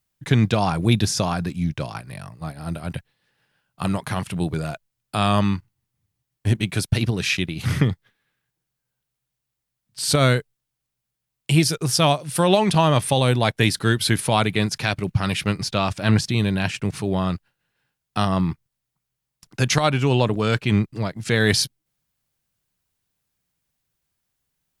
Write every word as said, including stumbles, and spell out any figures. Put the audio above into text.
can die. We decide that you die now. Like I, I, I'm not comfortable with that um, because people are shitty. so he's so for a long time I've followed like these groups who fight against capital punishment and stuff. Amnesty International for one. Um, they try to do a lot of work in like various